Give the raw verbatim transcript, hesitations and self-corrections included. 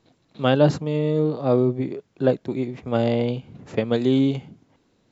my last meal I will be like to eat with my family